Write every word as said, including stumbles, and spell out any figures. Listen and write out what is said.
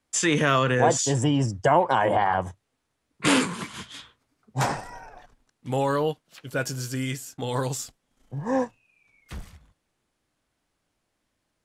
See how it is. What disease don't I have? Moral, if that's a disease, morals.